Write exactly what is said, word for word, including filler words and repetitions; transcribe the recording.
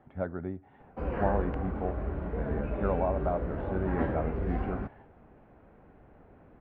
integrity, quality people. They care a lot about their city and about its future.